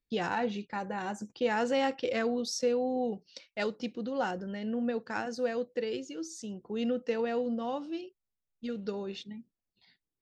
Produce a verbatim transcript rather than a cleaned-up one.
que age cada asa, porque asa é, a, é o seu, é o tipo do lado, né? No meu caso é o três e o cinco e no teu é o nove e o dois, né?